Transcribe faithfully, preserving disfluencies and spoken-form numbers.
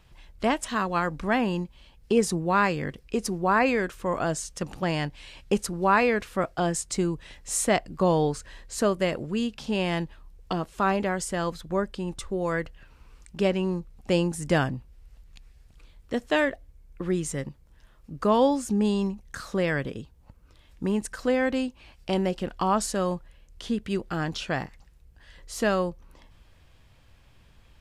That's how our brain is wired. It's wired for us to plan. It's wired for us to set goals so that we can uh, find ourselves working toward getting things done. The third reason, goals mean clarity. Means clarity, and they can also keep you on track. So